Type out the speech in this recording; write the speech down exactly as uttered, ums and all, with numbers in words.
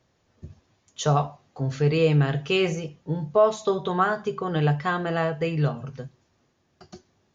Ciò conferì ai marchesi un posto automatico nella Camera dei Lord.